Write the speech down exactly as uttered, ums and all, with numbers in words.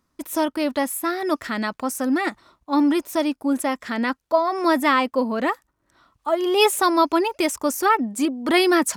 अमृतसरको एउटा सानो खाना पसलमा अमृतसरी कुल्चा खान कम मजा आएको हो र! अहिलेसम्म पनि त्यसको स्वाद जिब्रैमा छ।